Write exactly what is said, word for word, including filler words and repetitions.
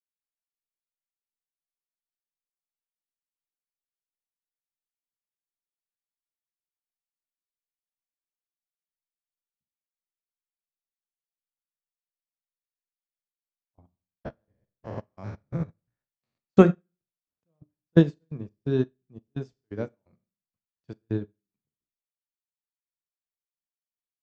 对，所以你是你是属于那种就是